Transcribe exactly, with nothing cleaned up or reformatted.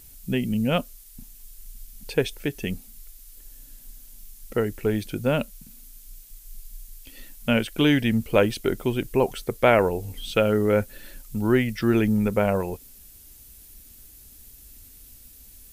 neatening up, test fitting. Very pleased with that. Now it's glued in place, but of course it blocks the barrel, so uh, I'm re-drilling the barrel.